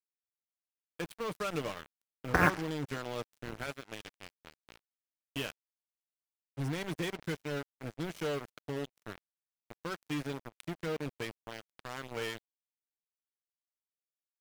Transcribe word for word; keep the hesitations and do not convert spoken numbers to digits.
It's from a friend of ours, an award-winning journalist who hasn't made a campaign yet. His name is David Kushner, and his new show is Cold Truth. The first season from Q-Code and Faceplant, Crime Wave.